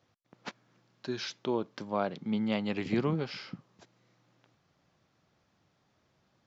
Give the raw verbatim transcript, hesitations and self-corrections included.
Ты что, тварь, меня нервируешь?